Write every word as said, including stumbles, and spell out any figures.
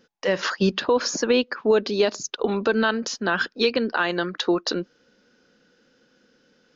Der Friedhofsweg wurde jetzt umbenannt nach irgendeinem Toten.